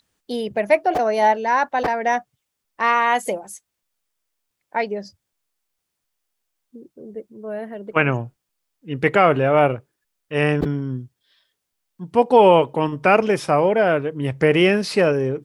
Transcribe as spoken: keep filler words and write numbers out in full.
Y perfecto, le voy a dar la palabra a Sebas. Ay, Dios. Voy a dejar de... Bueno, impecable. A ver, eh, un poco contarles ahora mi experiencia de,